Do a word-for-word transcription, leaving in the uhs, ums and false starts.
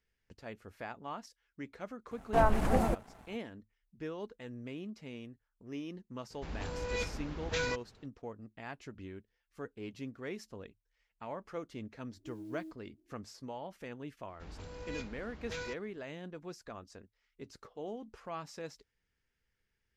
appetite for fat loss, recover quickly from workouts, and build and maintain lean muscle mass, the single most important attribute for aging gracefully. Our protein comes directly from small family farms in America's dairy land of Wisconsin. It's cold processed